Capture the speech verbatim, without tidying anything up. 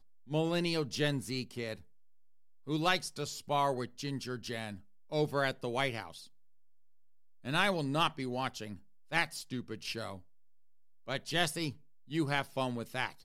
millennial Gen Z kid who likes to spar with Ginger Jen over at the White House. And I will not be watching that stupid show. But Jesse, you have fun with that.